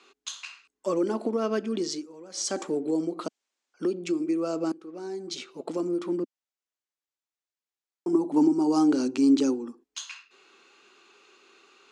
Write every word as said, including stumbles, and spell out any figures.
Olunaku lw'abajulizi olwa ssatu ogw'omukaaga lujjumbirwa abantu bangi okuva mu bitundu n'okuva mu mawanga ag'enjawulo.